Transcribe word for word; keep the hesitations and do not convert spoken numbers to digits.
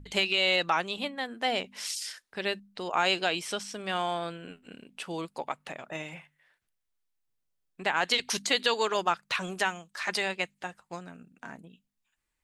되게 많이 했는데, 그래도 아이가 있었으면 좋을 것 같아요. 예. 근데 아직 구체적으로 막 당장 가져야겠다, 그거는 아니.